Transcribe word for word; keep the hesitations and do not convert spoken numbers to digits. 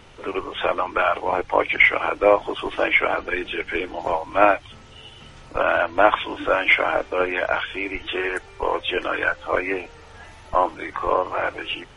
درود و سلام به ارواح پاک شهدا، خصوصا شهدای جبهه مقاومت و مخصوصا شهدای اخیری که با جنایت‌های آمریکا و رژیم